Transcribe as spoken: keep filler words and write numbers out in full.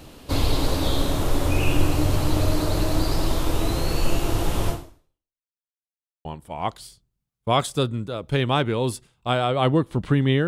On Fox. Fox doesn't uh, pay my bills. I, I, I work for Premiere.